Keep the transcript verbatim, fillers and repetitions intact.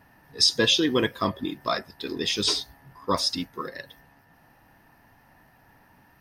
especially when accompanied by the delicious, crusty bread.